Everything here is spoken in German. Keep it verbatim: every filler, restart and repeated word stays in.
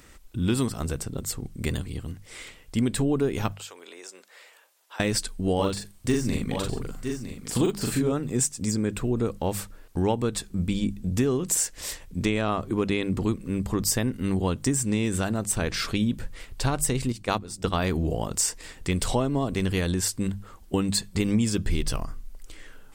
Lösungsansätze dazu generieren. Die Methode, ihr habt es schon gelesen, heißt Walt Disney Methode. Zurückzuführen ist diese Methode auf Robert B. Dills, der über den berühmten Produzenten Walt Disney seinerzeit schrieb, tatsächlich gab es drei Walts, den Träumer, den Realisten und den Miesepeter.